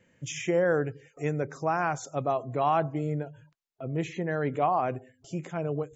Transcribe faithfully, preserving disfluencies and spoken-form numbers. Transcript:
shared in the class about God being a missionary God, he kind of went